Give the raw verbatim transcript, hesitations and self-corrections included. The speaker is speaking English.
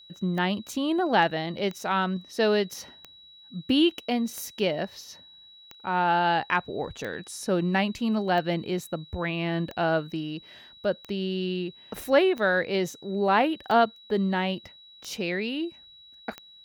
It's nineteen eleven. It's um so it's Beak and Skiff's uh apple orchards. So nineteen eleven is the brand of the, but the flavor is Light Up the Night Cherry.